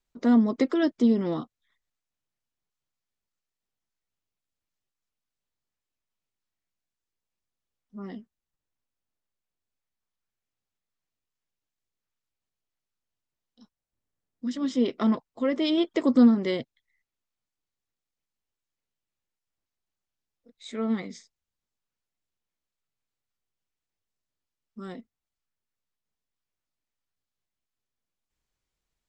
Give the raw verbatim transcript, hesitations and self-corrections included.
大人持ってくるっていうのは、はい。もしもし、あの、これでいいってことなんで、知らないです。はい。